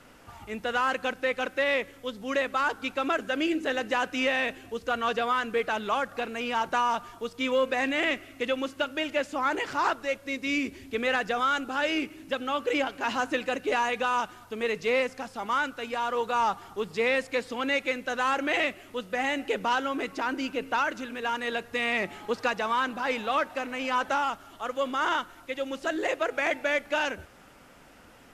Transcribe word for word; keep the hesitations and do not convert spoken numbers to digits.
इंतजार करते करते उस बूढ़े बाप की कमर जमीन से लग जाती है, उसका नौजवान बेटा लौट कर नहीं आता। उसकी वो बहनें कि जो मुस्तकबिल के सुहाने ख्वाब देखती थी कि मेरा जवान भाई जब नौकरी हासिल करके आएगा तो मेरे जहेज का सामान तैयार होगा, उस जहेज के सोने के इंतजार में उस बहन के बालों में चांदी के तार झिलमिलाने लगते हैं। उसका जवान भाई लौट कर नहीं आता और वो माँ के जो मुसल्ले पर बैठ बैठ कर